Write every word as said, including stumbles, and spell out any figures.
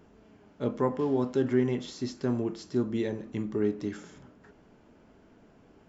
A proper water drainage system would still be an imperative.